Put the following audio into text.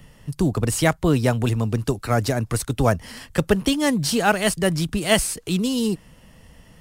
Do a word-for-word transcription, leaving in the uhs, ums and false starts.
tu kepada siapa yang boleh membentuk kerajaan persekutuan. Kepentingan G R S dan G P S ini